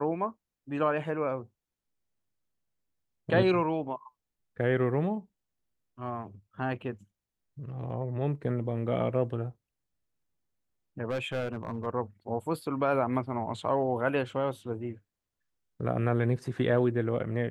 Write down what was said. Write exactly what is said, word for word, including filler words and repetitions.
روما بيقولوا عليه حلو قوي. كايرو روما. كايرو روما. اه حاجه كده. اه ممكن نبقى نجربه ده. يا باشا نبقى نجربه، هو في وسط البلد عامة، هو أسعاره غالية شوية بس لذيذ. لا انا اللي نفسي فيه قوي دلوقتي،